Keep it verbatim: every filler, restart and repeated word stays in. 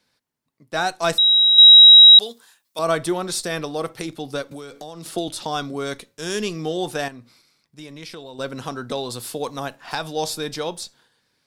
that I think, but I do understand a lot of people that were on full-time work earning more than the initial eleven hundred dollars a fortnight have lost their jobs.